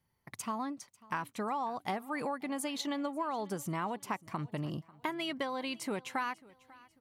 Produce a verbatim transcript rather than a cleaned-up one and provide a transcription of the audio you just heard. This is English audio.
Talent? After all, every organization in the world is now a tech company, and the ability to attract